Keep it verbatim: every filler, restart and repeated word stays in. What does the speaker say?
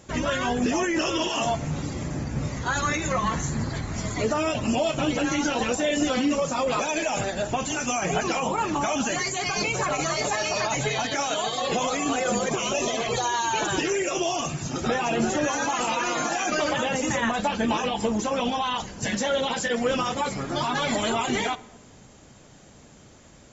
點解我唔可以攞到啊？唉，我要攞。唔得，唔好啊！等等警察嚟先，呢個牽拖手嗱，呢度，我轉得過嚟，阿九，九唔成。等警察嚟，等警察嚟先。阿九，我已經喺度去查你㗎。屌你老母！你話你唔收用啊嘛？你錢唔係得，你買落佢互收用啊嘛？成車你個黑社會啊嘛，得，慢慢同你玩而家。